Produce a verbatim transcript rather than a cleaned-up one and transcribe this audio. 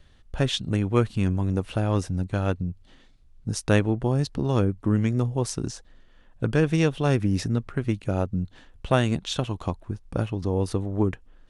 patiently working among the flowers in the garden, the stable boys below grooming the horses, a bevy of ladies in the privy garden playing at shuttlecock with battledores of wood,